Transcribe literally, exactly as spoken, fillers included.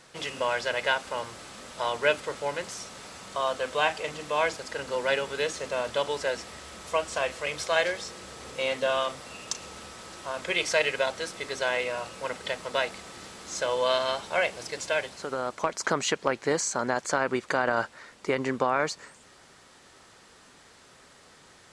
engine bars that I got from uh, Rev Performance. Uh, they're black engine bars. That's going to go right over this. It uh, doubles as front side frame sliders, and um, I'm pretty excited about this because I uh, want to protect my bike. So, uh, alright, let's get started. So the parts come shipped like this. On that side we've got uh, the engine bars.